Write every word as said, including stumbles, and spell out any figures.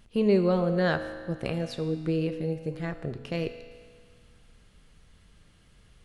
He knew well enough what the answer would be if anything happened to Kate.